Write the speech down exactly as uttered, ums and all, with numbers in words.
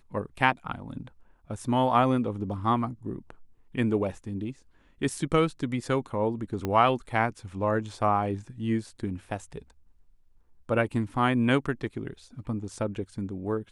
or Cat Island, a small island of the Bahama group in the West Indies, is supposed to be so called because wild cats of large size used to infest it. But I can find no particulars upon the subjects in the works